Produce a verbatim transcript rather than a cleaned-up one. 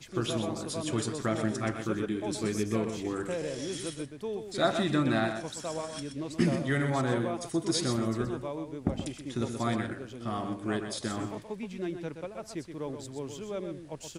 personal, it's a choice of preference. I prefer to do it this way. They both work. So after you've done that, you're going to want to flip the stone over to the finer um, grit stone.